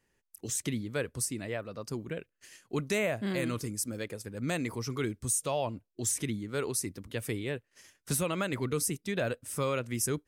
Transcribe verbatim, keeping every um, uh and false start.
och skriver på sina jävla datorer. Och det mm. är någonting som är veckans vd. Människor som går ut på stan och skriver och sitter på kaféer. För sådana människor, de sitter ju där för att visa upp